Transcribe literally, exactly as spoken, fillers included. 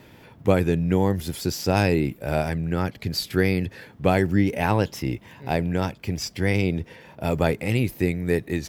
by the norms of society. Uh, I'm not constrained by reality. I'm not constrained uh, by anything that is